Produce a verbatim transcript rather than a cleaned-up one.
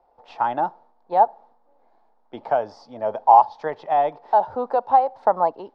China. Yep. Because, you know, the ostrich egg. A hookah pipe from like